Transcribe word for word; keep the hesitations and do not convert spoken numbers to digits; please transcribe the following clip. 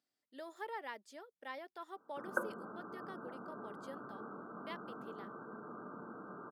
ଲୋହରା ରାଜ୍ୟ ପ୍ରାୟତଃ ପଡ଼ୋଶୀ ଉପତ୍ୟକାଗୁଡ଼ିକ ପର୍ଯ୍ୟନ୍ତ ବ୍ୟାପିଥିଲା ।